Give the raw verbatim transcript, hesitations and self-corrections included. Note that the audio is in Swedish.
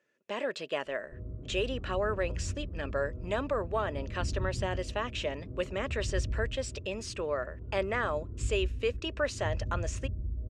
better together. J D Power ranks Sleep Number number one in customer satisfaction with mattresses purchased in-store. And now, save fifty percent on the Sleep